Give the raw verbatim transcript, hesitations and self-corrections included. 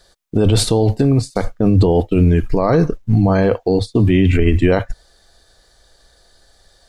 The resulting second daughter nuclide may also be radioactive.